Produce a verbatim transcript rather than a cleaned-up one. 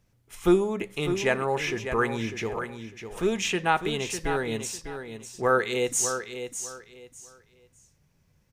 Food in Food general in should general bring you should joy. Bring you joy. Food should not Food be an experience, be an experience where it's, where it's, where it's